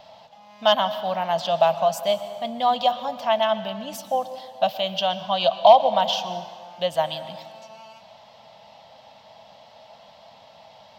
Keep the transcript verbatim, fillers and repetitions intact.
من هم فوراً از جا برخاسته و ناگهان تنم به میز خورد و فنجان‌های آب و مشروب به زمین ریخت.